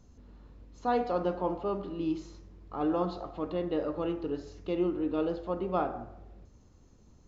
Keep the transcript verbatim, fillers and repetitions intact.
sites on the confirmed list are launched for tender according to the schedule regardless for demand